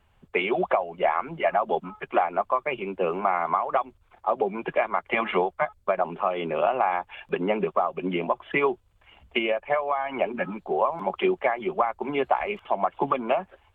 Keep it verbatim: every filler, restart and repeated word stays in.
tiểu cầu giảm và đau bụng, tức là nó có cái hiện tượng mà máu đông ở bụng, tức là mạch theo ruột á, và đồng thời nữa là bệnh nhân được vào bệnh viện bóc siêu. Thì theo nhận định của một triệu ca vừa qua cũng như tại phòng mạch của mình á,